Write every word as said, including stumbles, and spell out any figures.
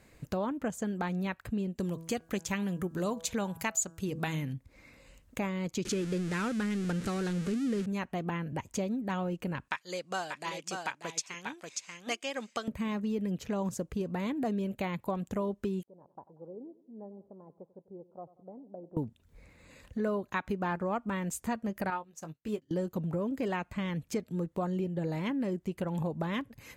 តនប្រសិនបើញ៉ាត់គ្មានទំនុកចិត្តប្រឆាំងនឹងរូបលោកឆ្លងកាត់សភាបានការជជែកដេញដោលបានបន្តឡើងវិញលើញ៉ាត់ដែលបានដាក់ចេញដោយគណៈបក Labor ដែលជាបកប្រឆាំងដែលគេរំពឹងថាវានឹងឆ្លងសភាបានដោយមានការគ្រប់គ្រងពីគណៈបក Green និងសមាជិកសភា Crossband បីរូបលោកអភិបាលរដ្ឋបានស្ថិតនៅក្រោមសម្ពាធលើគម្រោងកីឡាដ្ឋានជិតមួយពាន់លានដុល្លារនៅទីក្រុង Hobart